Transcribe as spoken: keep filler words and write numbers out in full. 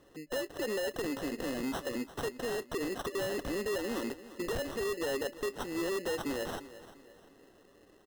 That's American campaign, and TikTok, Instagram, and beyond. That's who I got six year business.